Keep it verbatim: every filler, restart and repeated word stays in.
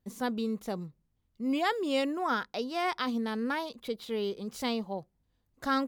nsa bi ntam. Nnua mmienu a ɛyɛ ahenanan twetwere nkyɛn hɔ. Kan